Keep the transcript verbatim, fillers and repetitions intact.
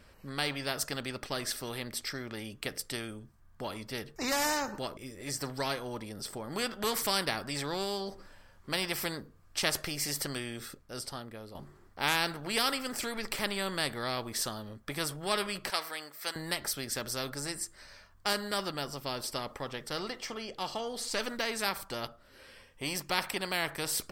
maybe that's going to be the place for him to truly get to do what he did. Yeah. What is the right audience for him? We'll, we'll find out. These are all many different chess pieces to move as time goes on. And we aren't even through with Kenny Omega, are we, Simon? Because what are we covering for next week's episode? Because it's another Meltzer five-star project. Uh, literally a whole seven days after he's back in America